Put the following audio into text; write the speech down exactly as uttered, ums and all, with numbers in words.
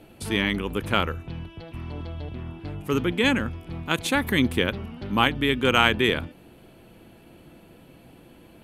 the angle of the cutter. For the beginner, a checkering kit might be a good idea.